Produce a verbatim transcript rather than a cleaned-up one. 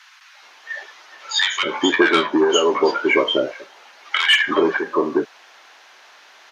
Así fue considerado por su pasaje. Reyes con